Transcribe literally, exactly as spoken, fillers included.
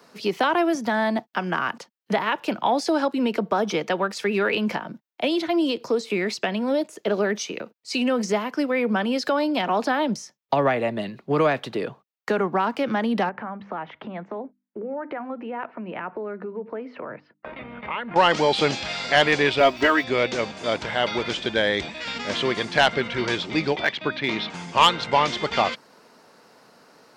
If you thought I was done, I'm not. The app can also help you make a budget that works for your income. Anytime you get close to your spending limits, it alerts you, so you know exactly where your money is going at all times. All right, I'm in. What do I have to do? Go to rocketmoney.com slash cancel or download the app from the Apple or Google Play stores. I'm Brian Wilson, and it is uh, very good uh, uh, to have with us today uh, so we can tap into his legal expertise, Hans von Spakovsky.